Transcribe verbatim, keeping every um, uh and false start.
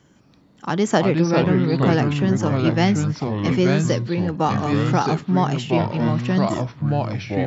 Are they subject to random recollections of events and phases that bring about a flood of more extreme emotions?